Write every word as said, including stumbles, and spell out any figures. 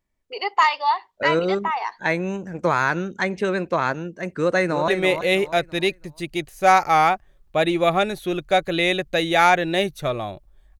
Bị đứt tay cơ á? Ai bị đứt Ừ, tay à? anh thằng Toán, anh chơi với thằng Toán, anh cứa tay nó. मे एहि अतिरिक्त चिकित्सा आ परिवहन शुल्कक लेल तैयार नहि छलहुँ